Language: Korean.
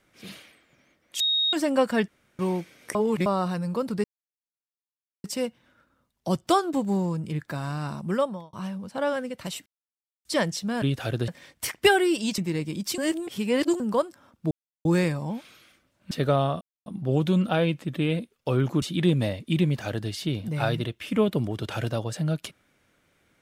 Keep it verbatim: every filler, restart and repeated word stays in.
생각할 때로 겨울화하는 건 도대체 어떤 부분일까? 물론 뭐 아유 뭐 살아가는 게 다 쉽지 않지만 우리 다르듯 특별히 이 친구들에게 이 친구들은 기계를 두는 건 뭐, 뭐예요? 제가 모든 아이들의 얼굴 이름에 이름이 다르듯이 네. 아이들의 필요도 모두 다르다고 생각해.